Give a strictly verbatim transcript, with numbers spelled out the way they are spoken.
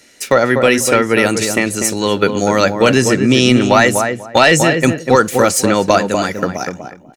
for everybody, so everybody understands this a little bit more. Like, what does it mean? Why is why is it important for us to know about the microbiome?